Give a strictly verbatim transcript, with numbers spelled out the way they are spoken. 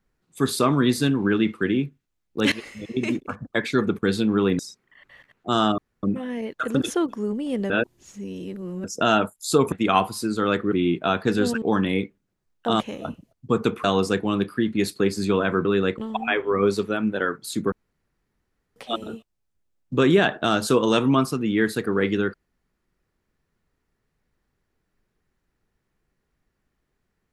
for some reason, really pretty. Like, it made the architecture of the prison really nice. Um, right. It looks so gloomy and empty. Uh, so the offices are like really, uh, because there's like, ornate. Okay. Um, but the cell is like one of the creepiest places you'll ever really like mm. five rows of them that are super. Okay. Uh, but yeah, uh, so eleven months of the year, it's like a regular